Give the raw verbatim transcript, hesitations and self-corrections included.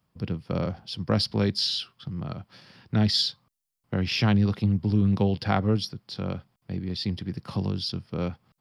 a bit of uh, some breastplates, some uh, nice, very shiny looking blue and gold tabards that uh, maybe seem to be the colors of uh,